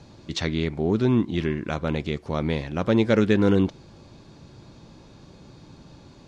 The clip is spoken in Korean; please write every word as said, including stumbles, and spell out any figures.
자기의 모든 일을 라반에게 구하매 라반이 가로되 너는